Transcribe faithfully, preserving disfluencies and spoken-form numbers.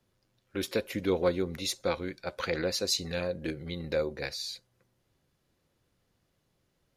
Le statut de royaume disparut après l'assassinat de Mindaugas.